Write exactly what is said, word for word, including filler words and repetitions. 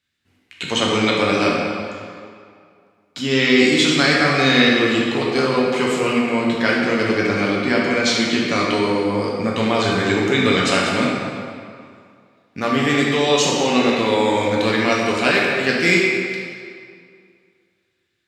και πόσα μπορεί να παραλάβει. Και ίσως να ήταν λογικότερο, πιο φρόνιμο και καλύτερο για τον καταναλωτή από ένα σημείο να το, να το μάζευε λίγο πριν το λαντσάρισμα. Να μην δίνει τόσο πόνο με το, με το ρημάδι το hype, γιατί